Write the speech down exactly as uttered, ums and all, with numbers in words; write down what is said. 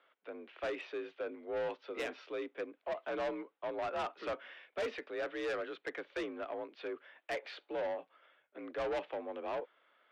then faces, then water, then yeah. sleeping, and on, on like that. So basically every year I just pick a theme that I want to explore and go off on one about.